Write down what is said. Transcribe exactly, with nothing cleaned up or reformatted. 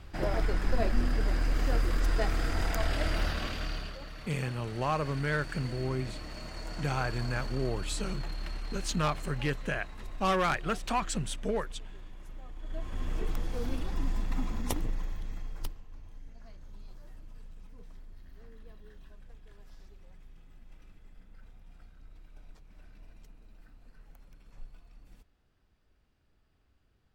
And a lot of American boys died in that war, so let's not forget that. All right, let's talk some sports.